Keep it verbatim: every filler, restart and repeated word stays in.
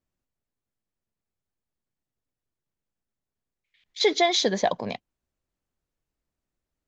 是真实的小姑娘。